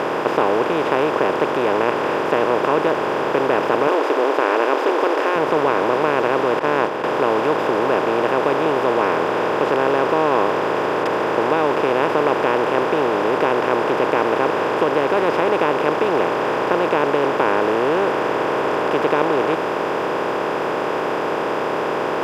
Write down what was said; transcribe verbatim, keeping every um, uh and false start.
เสาที่ใช้แขวนตะเกียงนะแสงของเขาจะเป็นแบบสามร้อยหกสิบองศานะครับซึ่งค่อนข้างสว่างมากๆนะครับโดยถ้าเรายกสูงแบบนี้นะครับก็ยิ่งสว่างเพราะฉะนั้นแล้วก็ผมว่าโอเคนะสำหรับการแคมปิ้งหรือการทำกิจกรรมนะครับส่วนใหญ่ก็จะใช้ในการแคมปิ้งแหละถ้าในการเดินป่าหรือกิจกรรมอื่นที่